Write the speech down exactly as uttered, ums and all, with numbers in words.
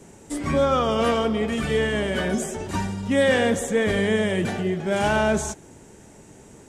Πονηριές και σε έχει δάσει